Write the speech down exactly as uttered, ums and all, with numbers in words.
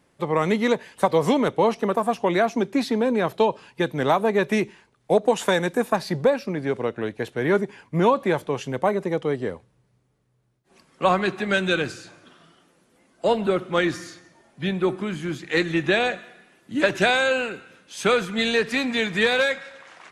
το προανήγγειλε. Θα το δούμε πώς και μετά θα σχολιάσουμε τι σημαίνει αυτό για την Ελλάδα, γιατί όπως φαίνεται θα συμπέσουν οι δύο προεκλογικές περίοδοι με ό,τι αυτό συνεπάγεται για το Αιγαίο. Rahmetli Menderes on dört Mayıs bin dokuz yüz ellide yeter söz milletindir diyerek